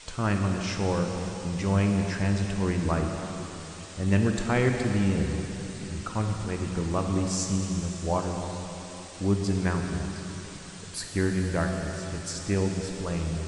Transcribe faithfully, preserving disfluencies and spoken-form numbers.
time on the shore, enjoying the transitory light, and then retired to the inn and contemplated the lovely scene of waters, woods, and mountains, obscured in darkness, yet still displaying